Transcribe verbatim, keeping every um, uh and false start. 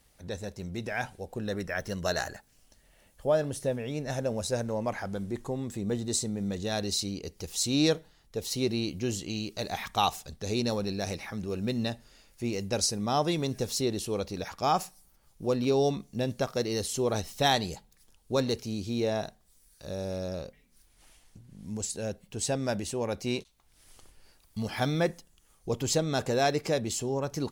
محدثة بدعة وكل بدعة ضلالة. إخواني المستمعين، أهلا وسهلا ومرحبا بكم في مجلس من مجالس التفسير، تفسير جزء الأحقاف. انتهينا ولله الحمد والمنة في الدرس الماضي من تفسير سورة الأحقاف، واليوم ننتقل إلى السورة الثانية والتي هي تسمى بسورة محمد، وتسمى كذلك بسورة